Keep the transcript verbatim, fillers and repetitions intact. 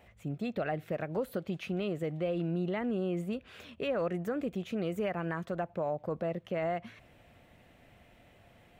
Si intitola Il Ferragosto ticinese dei milanesi e Orizzonti Ticinesi era nato da poco perché